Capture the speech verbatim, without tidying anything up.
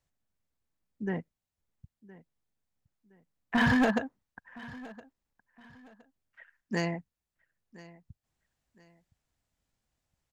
네. 네. 네. 네. 네. 네.